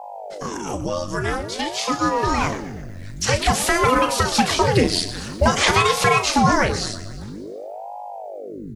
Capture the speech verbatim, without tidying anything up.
A world-renowned teacher. Take your food and exotic holidays. Won't have any financial worries.